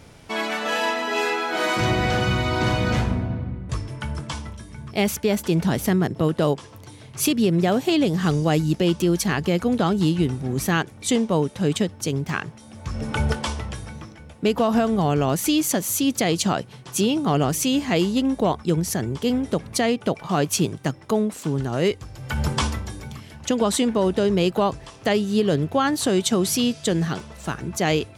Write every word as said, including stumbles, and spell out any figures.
S B S 電台新聞報導，涉嫌有欺凌行為而被調查嘅工黨議員胡薩宣布退出政壇。美國向俄羅斯實施制裁，指俄羅斯喺英國用神經毒劑毒害前特攻婦女。中國宣布對美國第二輪關稅措施進行反制。